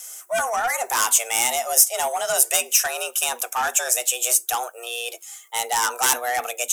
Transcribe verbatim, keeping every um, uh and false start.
we're worried about you, man. It was, you know, one of those big training camp departures that you just don't need, and uh, I'm glad we were able to get